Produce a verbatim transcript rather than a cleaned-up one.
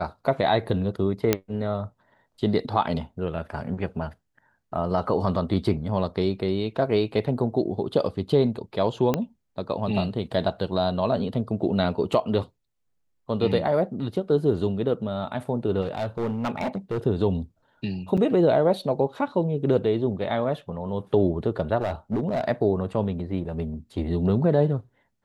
cả các cái icon các thứ trên ờ, trên điện thoại này, rồi là cả những việc mà ờ, là cậu hoàn toàn tùy chỉnh, hoặc là cái cái các cái cái thanh công cụ hỗ trợ ở phía trên cậu kéo xuống ấy, là cậu hoàn toàn Ừ. có thể cài đặt được là nó là những thanh công cụ nào cậu chọn được. Còn tớ thấy Ừ. iOS đợt trước tớ sử dụng cái đợt mà iPhone từ đời iPhone năm ét ấy, tớ thử dùng, Ừ. không biết bây giờ iOS nó có khác không, như cái đợt đấy dùng cái iOS của nó nó tù, tôi cảm giác là đúng là Apple nó cho mình cái gì là mình chỉ dùng đúng cái đấy thôi.